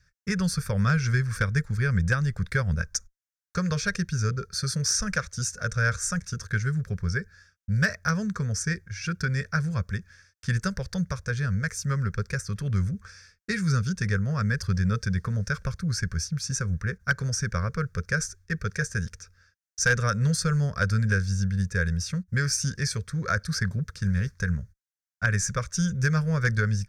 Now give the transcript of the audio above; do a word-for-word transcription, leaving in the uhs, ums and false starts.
et dans ce format, je vais vous faire découvrir mes derniers coups de cœur en date. Comme dans chaque épisode, ce sont cinq artistes à travers cinq titres que je vais vous proposer, mais avant de commencer, je tenais à vous rappeler qu'il est important de partager un maximum le podcast autour de vous, et je vous invite également à mettre des notes et des commentaires partout où c'est possible si ça vous plaît, à commencer par Apple Podcasts et Podcast Addict. Ça aidera non seulement à donner de la visibilité à l'émission, mais aussi et surtout à tous ces groupes qui le méritent tellement. Allez, c'est parti, démarrons avec de la musique